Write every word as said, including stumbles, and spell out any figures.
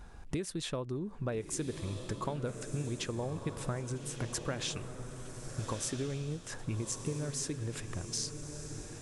This we shall do by exhibiting the conduct in which alone it finds its expression, and considering it in its inner significance.